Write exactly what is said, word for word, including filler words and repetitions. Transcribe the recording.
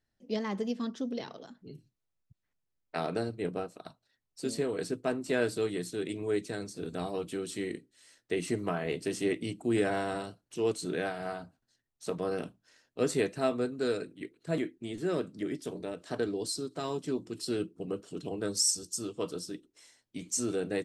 原来的地方住不了了。嗯啊，那没有办法。之前我也是搬家的时候，也是因为这样子，然后就去得去买这些衣柜啊、桌子呀、什么的。而且他们的有，它有你这种有一种的，它的螺丝刀就不是我们普通的十字或者是一致的那